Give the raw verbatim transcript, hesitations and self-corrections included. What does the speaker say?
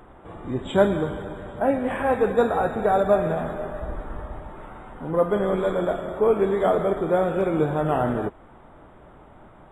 يتشلوا، اي حاجه تدل تيجي على بالنا. وربنا يقول لا لا لا، كل اللي يجي على بالكم ده غير اللي هنعمله.